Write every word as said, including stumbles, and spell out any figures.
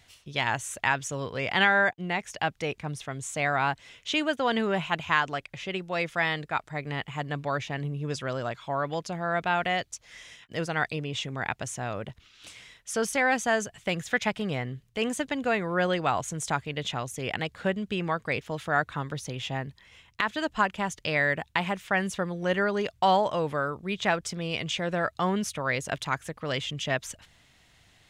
Yes, absolutely. And our next update comes from Sarah. She was the one who had had like a shitty boyfriend, got pregnant, had an abortion, and he was really like horrible to her about it. It was on our Amy Schumer episode. So Sarah says, thanks for checking in. Things have been going really well since talking to Chelsea, and I couldn't be more grateful for our conversation. After the podcast aired, I had friends from literally all over reach out to me and share their own stories of toxic relationships,